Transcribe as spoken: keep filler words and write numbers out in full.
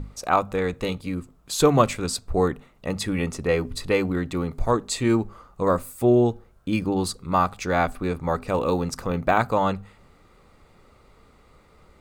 out there, thank you so much for the support and tune in today. Today we are doing part two of our full Eagles mock draft. We have Markel Owens coming back on